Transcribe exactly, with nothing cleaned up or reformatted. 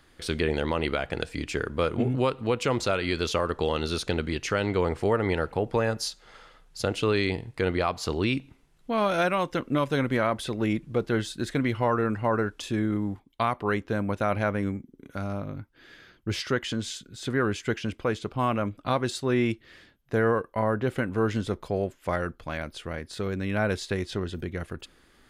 of getting their money back in the future. But mm-hmm. what what jumps out at you this article, and is this going to be a trend going forward? I mean, are coal plants essentially going to be obsolete? Well, I don't th- know if they're going to be obsolete, but there's it's going to be harder and harder to operate them without having uh, restrictions, severe restrictions placed upon them. Obviously, there are different versions of coal-fired plants, right? So in the United States, there was a big effort